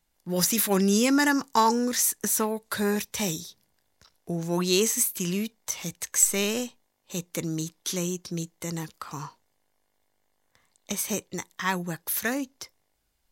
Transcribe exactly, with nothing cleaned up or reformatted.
wo sie von niemandem anders so gehört haben. Und wo Jesus die Leute hat gesehen, hat er Mitleid mit ihnen gehabt. Es hat ihn auch gefreut.